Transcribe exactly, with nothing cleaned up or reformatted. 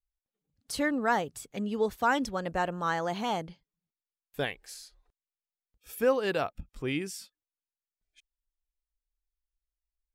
Turn right, and you will find one about a mile ahead. Thanks. Fill it up, please.